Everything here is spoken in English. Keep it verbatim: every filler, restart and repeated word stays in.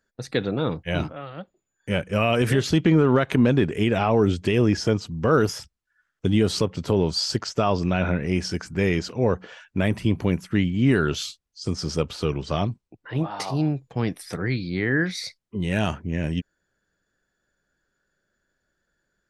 That's good to know. Yeah. Uh, yeah. Uh, if you're sleeping the recommended eight hours daily since birth, then you have slept a total of six thousand nine hundred eighty-six days, or nineteen point three years since this episode was on. nineteen point three years? Yeah. Yeah. You